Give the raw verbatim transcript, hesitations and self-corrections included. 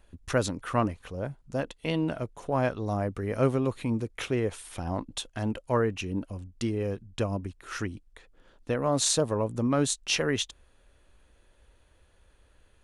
present chronicler that in a quiet library overlooking the clear fount and origin of dear Derby Creek, there are several of the most cherished